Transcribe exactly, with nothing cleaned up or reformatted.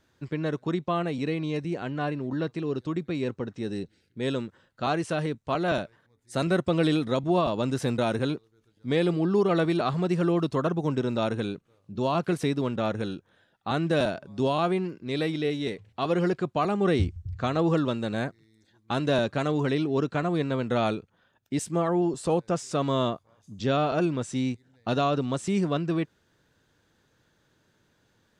பின்னர் குறிப்பான இறைநியதி அன்னாரின் உள்ளத்தில் ஒரு துடிப்பை ஏற்படுத்தியது. மேலும் காரி சாஹிப் பல சந்தர்ப்பங்களில் ரபுவா வந்து சென்றார்கள். மேலும் உள்ளூர் அளவில் அஹ்மதிகளோடு தொடர்பு கொண்டிருந்தார்கள், துவாக்கள் செய்து வந்தார்கள். அந்த துவாவின் நிலையிலேயே அவர்களுக்கு பலமுறை கனவுகள் வந்தன. அந்த கனவுகளில் ஒரு கனவு என்னவென்றால், இஸ்மாஉ சௌத்தஸ் சமா ஜா அல் மசீ, அதாவது மசீஹ் வந்துவிட்